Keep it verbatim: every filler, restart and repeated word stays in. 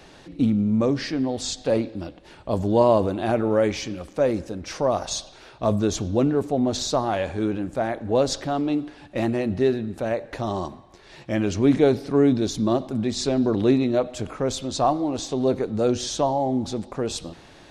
emotional statement of love and adoration, of faith and trust of this wonderful Messiah who in fact was coming and did in fact come. And as we go through this month of December leading up to Christmas, I want us to look at those songs of Christmas.